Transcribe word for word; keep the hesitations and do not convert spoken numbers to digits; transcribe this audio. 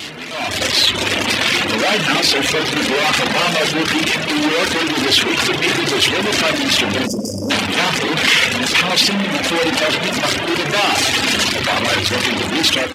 The White House said President Barack Obama will be in New York later this week to meet with Israeli Prime Minister Netanyahu and Palestinian Authority President Mahmoud Abbas. Obama is looking to restart